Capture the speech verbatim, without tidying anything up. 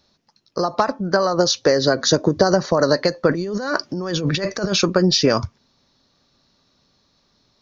La part de la despesa executada fora d'aquest període no és objecte de subvenció.